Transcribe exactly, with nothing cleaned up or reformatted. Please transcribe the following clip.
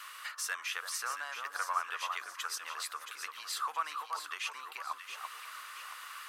Sem vše v silném vytrvalém dešti účastnili stovky lidí schovaných pod deštníky a